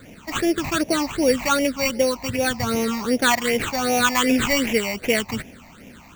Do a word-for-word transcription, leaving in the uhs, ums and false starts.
Sunt foarte confuz, am nevoie de o perioadă în care să analizeze ceea ce